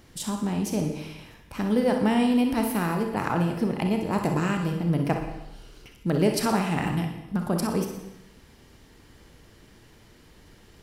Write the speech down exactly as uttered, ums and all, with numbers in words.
ชอบไหมเช่นทางเลือกไหมเน้นภาษาหรือเปล่าเนี่ยคือมันอันนี้แล้วแต่บ้านเลยมันเหมือนกับเหมือนเลือกชอบอาหารนะบางคนชอบ